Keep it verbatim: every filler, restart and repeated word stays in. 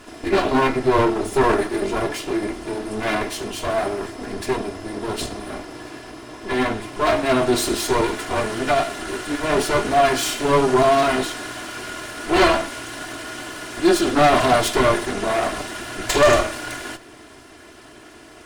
You don't want to go over thirty. There's actually the max inside are intended to be less than that. And right now this is slow at twenty. You're not, if you notice that nice slow rise, well, this is not a high static environment, but